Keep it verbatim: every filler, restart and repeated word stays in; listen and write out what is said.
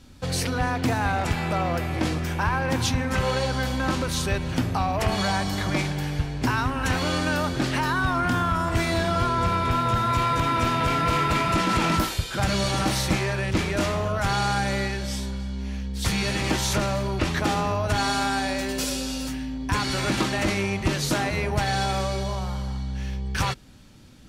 Looks like I thought you. I let you roll every number, said, all right, queen. I'll never know how wrong you are. Cried when I see it in your eyes, see it in your so-called eyes. After the day, you say, well,